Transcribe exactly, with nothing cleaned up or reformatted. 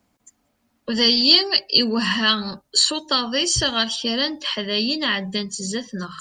Dayi iwehha s uṭṭaḍ-is ɣer kra n teḥdayin ɛeddant sdat-neɣ.